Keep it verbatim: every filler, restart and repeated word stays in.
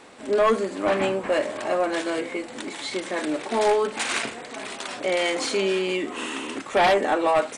Nose is running, but I want to know if, it, if she's having a cold. And she cried a lot